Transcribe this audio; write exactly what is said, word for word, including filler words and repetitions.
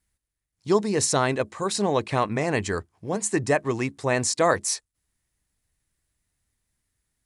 You'll be assigned a personal account manager once the debt relief plan starts.